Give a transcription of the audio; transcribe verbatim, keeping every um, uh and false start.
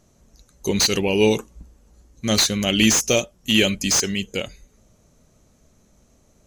Conservador, nacionalista y antisemita.